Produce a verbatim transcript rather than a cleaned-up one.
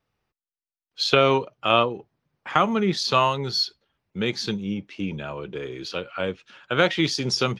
So, uh, how many songs makes an E P nowadays? I, I've I've actually seen some